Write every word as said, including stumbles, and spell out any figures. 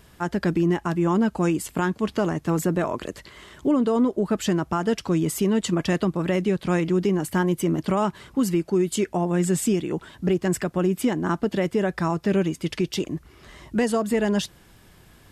kabine aviona koji iz Frankfurta letao za Beograd. U Londonu uhapšen napadač koji je sinoć mačetom povredio troje ljudi na stanici metroa uzvikujući ovo je za Siriju. Britanska policija napad tretira kao teroristički čin. Bez obzira na